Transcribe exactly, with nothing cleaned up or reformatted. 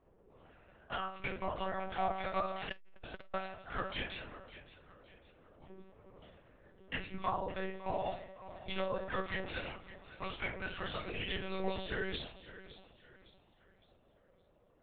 You know, like Perkins was famous for something he did in the World Series.